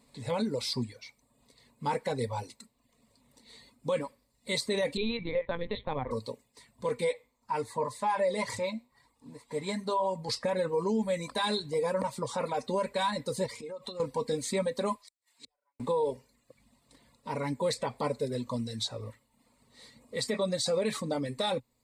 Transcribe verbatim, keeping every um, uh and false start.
utilizaban los suyos, marca DeWalt. Bueno, este de aquí directamente estaba roto, porque al forzar el eje, queriendo buscar el volumen y tal, llegaron a aflojar la tuerca, entonces giró todo el potenciómetro y arrancó, arrancó esta parte del condensador. Este condensador es fundamental.